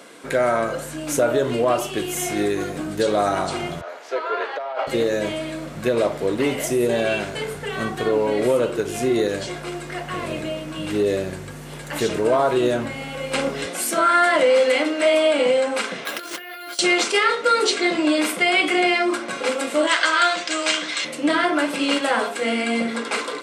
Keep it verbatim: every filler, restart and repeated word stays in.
Ca să avem oaspeți de la securitate, de la poliție, într-o oră târzie de februarie. Soarele meu, și ești atunci când este greu, unul fără altul n-ar mai fi la fel.